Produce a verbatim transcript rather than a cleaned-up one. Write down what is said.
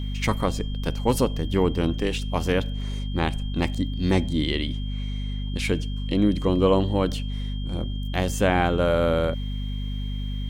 csak azért, tehát hozott egy jó döntést azért, mert neki megéri. És hogy én úgy gondolom, hogy ezzel